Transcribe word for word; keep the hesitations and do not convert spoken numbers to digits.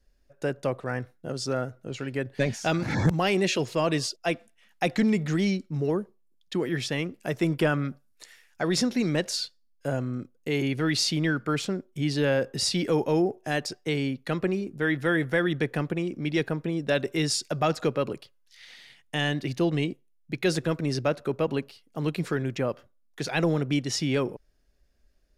that talk, Ryan. That was uh, that was really good. Thanks. Um, my initial thought is I I couldn't agree more to what you're saying. I think um, I recently met um, a very senior person. He's a C O O at a company, very very very big company, media company that is about to go public. And he told me, because the company is about to go public, I'm looking for a new job because I don't want to be the C E O.